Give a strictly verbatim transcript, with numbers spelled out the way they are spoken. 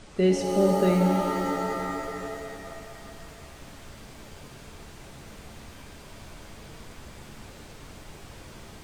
ter esse ponto aí, né?